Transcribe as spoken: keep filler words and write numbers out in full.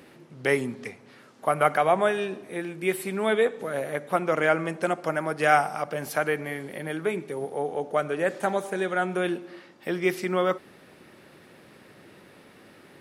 veinte. Cuando acabamos el, el diecinueve, pues es cuando realmente nos ponemos ya a pensar en el, en el veinte, o, o, o cuando ya estamos celebrando el, el diecinueve.